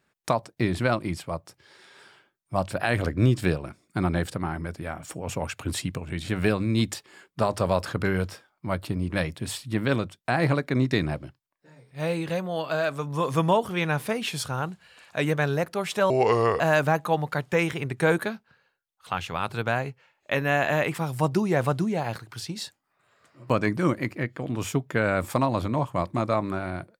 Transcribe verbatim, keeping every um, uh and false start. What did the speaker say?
dat is wel iets wat, wat we eigenlijk niet willen. En dan heeft het te maken met ja, voorzorgsprincipe of zoiets. Je wil niet dat er wat gebeurt wat je niet weet. Dus je wil het eigenlijk er niet in hebben. Hey Raymond, uh, we, we, we mogen weer naar feestjes gaan. Uh, jij bent lector, stel uh, uh, wij komen elkaar tegen in de keuken. Glaasje water erbij. En uh, uh, ik vraag, wat doe jij? Wat doe jij eigenlijk precies? Wat ik doe? Ik, ik onderzoek uh, van alles en nog wat. Maar dan uh,